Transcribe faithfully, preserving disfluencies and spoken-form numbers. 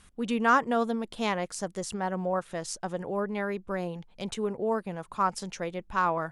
We do not know the mechanics of this metamorphosis of an ordinary brain into an organ of concentrated power.